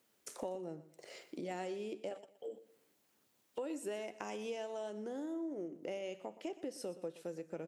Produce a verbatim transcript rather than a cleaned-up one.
escola. E aí ela, pois é, aí ela não, é, qualquer pessoa pode fazer